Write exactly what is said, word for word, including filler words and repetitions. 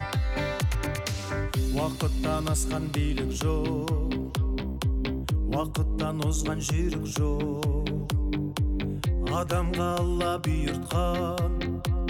Уақыттан асқан билік жоқ, уақыттан озған жерік жоқ. Адамға Алла бұйыртқан